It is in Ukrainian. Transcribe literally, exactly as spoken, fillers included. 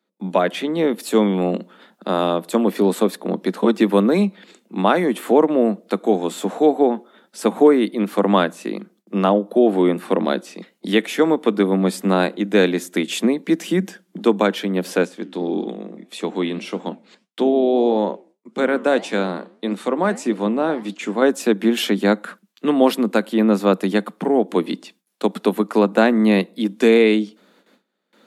баченні, в цьому, в цьому філософському підході, вони мають форму такого сухого, сухої інформації, наукової інформації. Якщо ми подивимось на ідеалістичний підхід до бачення Всесвіту і всього іншого, то передача інформації, вона відчувається більше як, ну можна так її назвати, як проповідь. Тобто викладання ідей,